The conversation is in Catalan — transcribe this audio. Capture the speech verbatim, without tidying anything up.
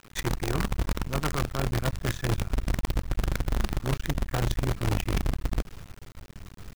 Escipió va derrotar al llegat de Cèsar, Luci Cassi Longí.